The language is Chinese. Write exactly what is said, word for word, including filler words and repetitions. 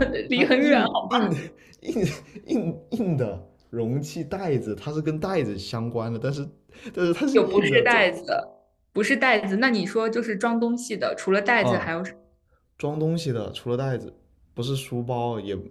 离很远好吗？硬硬硬硬的容器袋子，它是跟袋子相关的，但是但是它是有不是袋子的，不是袋子。那你说就是装东西的，除了袋子还有什么？装东西的除了袋子，不是书包，也